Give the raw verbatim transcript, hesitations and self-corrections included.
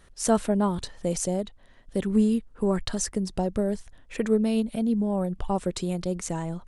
"Suffer not," they said, "that we, who are Tuscans by birth, should remain any more in poverty and exile.